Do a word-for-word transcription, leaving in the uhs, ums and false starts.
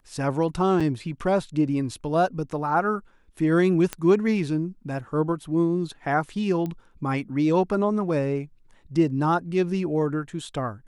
Several times he pressed Gideon Spilett, but the latter, fearing with good reason that Herbert's wounds, half healed, might reopen on the way, did not give the order to start.